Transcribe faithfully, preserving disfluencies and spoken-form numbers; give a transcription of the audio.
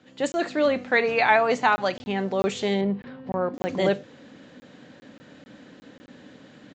Just looks really pretty. I always have like hand lotion or like lip.